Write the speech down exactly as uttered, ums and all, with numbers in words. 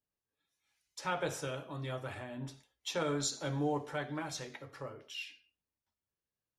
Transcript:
Tabitha, on the other hand, chose a more pragmatic approach.